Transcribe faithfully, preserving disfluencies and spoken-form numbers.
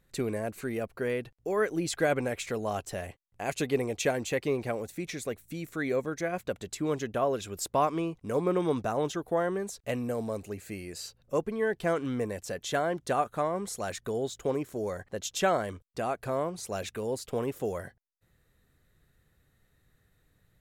to an ad-free upgrade, or at least grab an extra latte. After getting a Chime checking account with features like fee-free overdraft up to two hundred dollars with SpotMe, no minimum balance requirements, and no monthly fees. Open your account in minutes at chime.com slash goals twenty-four. That's chime.com slash goals twenty-four.